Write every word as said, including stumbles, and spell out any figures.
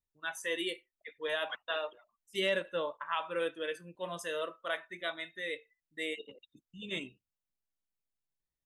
una serie que pueda adaptar, cierto, ajá, pero tú eres un conocedor prácticamente de, de cine.